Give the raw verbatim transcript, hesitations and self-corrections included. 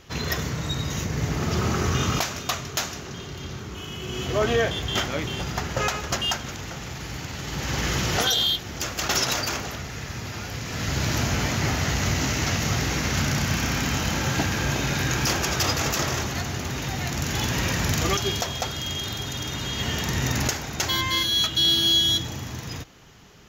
여기 여기